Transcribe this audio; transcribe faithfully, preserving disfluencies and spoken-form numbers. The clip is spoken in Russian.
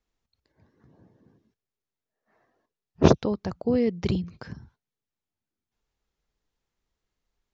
что такое drink